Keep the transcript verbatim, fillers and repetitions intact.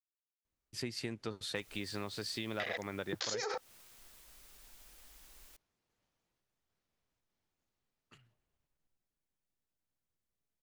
seiscientos X, no sé si me la recomendarías por ahí.